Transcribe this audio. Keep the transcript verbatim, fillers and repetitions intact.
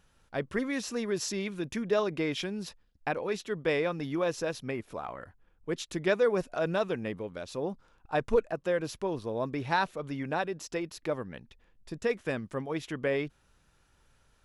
I previously received the two delegations at Oyster Bay on the U S S Mayflower, which, together with another naval vessel, I put at their disposal on behalf of the United States government to take them from Oyster Bay